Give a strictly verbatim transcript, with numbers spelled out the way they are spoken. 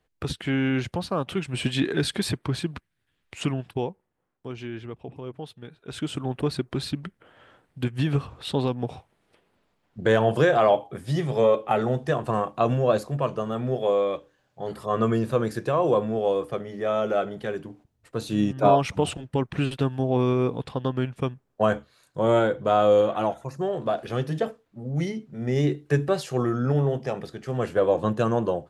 Parce que je pensais à un truc, je me suis dit, est-ce que c'est possible, selon toi, moi j'ai j'ai ma propre réponse, mais est-ce que selon toi c'est possible de vivre sans amour? Ben en vrai, alors vivre euh, à long terme, enfin amour, est-ce qu'on parle d'un amour euh, entre un homme et une femme, et cetera, ou amour euh, familial, amical et tout? Je sais pas si t'as. Non, je pense qu'on parle plus d'amour euh, entre un homme et une femme. Ouais, ouais, ouais, bah euh, alors franchement, bah, j'ai envie de te dire oui, mais peut-être pas sur le long long terme, parce que tu vois, moi je vais avoir vingt et un ans